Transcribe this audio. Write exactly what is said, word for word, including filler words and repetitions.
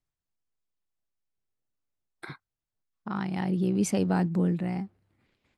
हाँ यार, ये भी सही बात बोल रहा है।